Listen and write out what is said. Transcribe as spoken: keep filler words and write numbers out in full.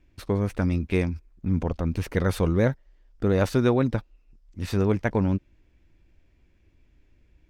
cosas también que importantes que resolver, pero ya estoy de vuelta. Ya estoy de vuelta con un